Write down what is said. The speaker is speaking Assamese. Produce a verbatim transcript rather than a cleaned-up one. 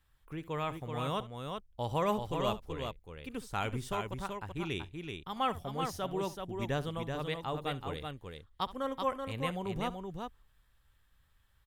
বিক্ৰী কৰাৰ সময়ত অহৰহ ফ'ল' আপ কৰে, কিন্তু ছাৰ্ভিচৰ কথা আহিলেই আমাৰ সমস্যাবোৰক সুবিধাজনকভাৱে আওকাণ কৰে। আপোনালোকৰ এনে মনোভাৱ